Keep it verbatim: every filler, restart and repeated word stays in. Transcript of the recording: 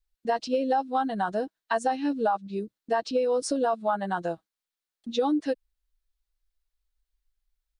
that ye love one another, as I have loved you, that ye also love one another. John thirteen.